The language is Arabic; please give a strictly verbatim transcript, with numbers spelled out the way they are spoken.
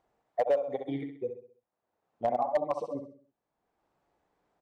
أداء جميل جدا. يعني عمل مثلا